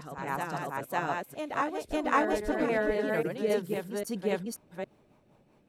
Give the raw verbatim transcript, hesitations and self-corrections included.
help us out, help us out. And I was and I was prepared, you know, to give to give to give